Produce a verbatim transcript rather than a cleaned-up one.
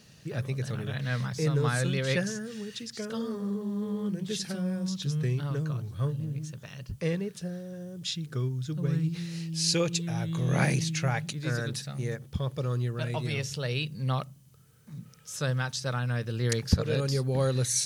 Yeah, I think it's only. I don't know my song, my lyrics. When she's gone, gone and this house just ain't oh no God, home. My lyrics are bad. Anytime she goes away. away. Such a great track. It is and a good song. Yeah, pop it on your radio. But obviously, not so much that I know the lyrics Put of it. Put it on your wireless